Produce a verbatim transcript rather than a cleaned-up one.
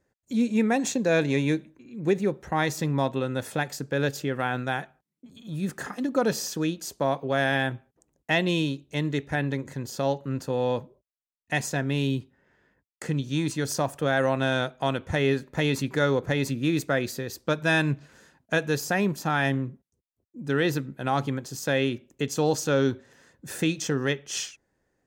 You, you mentioned earlier, you with your pricing model and the flexibility around that, you've kind of got a sweet spot where any independent consultant or S M E can use your software on a on a pay as, pay as you go or pay as you use basis. But then at the same time, there is a, an argument to say it's also feature rich